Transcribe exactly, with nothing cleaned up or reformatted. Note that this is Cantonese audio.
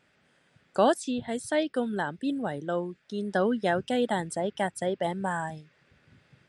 嗰次喺西貢南邊圍路見到有雞蛋仔格仔餅賣